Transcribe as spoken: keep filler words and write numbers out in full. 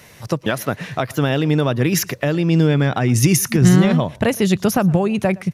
No to jasné. Ak chceme eliminovať risk, eliminujeme aj zisk mm, z neho. Presne, že kto sa bojí, tak